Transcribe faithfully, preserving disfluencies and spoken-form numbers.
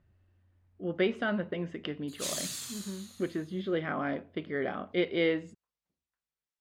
Well, based on the things that give me joy, mm-hmm. which is usually how I figure it out, it is